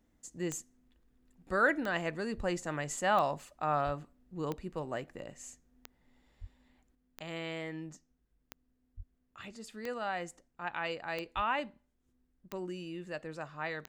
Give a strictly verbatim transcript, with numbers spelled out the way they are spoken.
this burden I had really placed on myself of, will people like this? And I just realized I, I, I, I believe that there's a higher